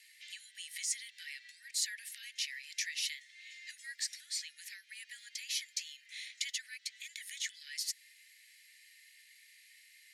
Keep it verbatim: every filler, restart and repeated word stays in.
You will be visited by a board-certified geriatrician who works closely with our rehabilitation team to direct individualized